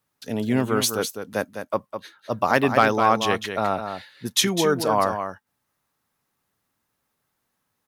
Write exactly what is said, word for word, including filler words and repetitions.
in a universe, in a universe that, that, that, that uh, uh, abided, abided by, by logic, logic uh, uh, the two, the two words, words are, are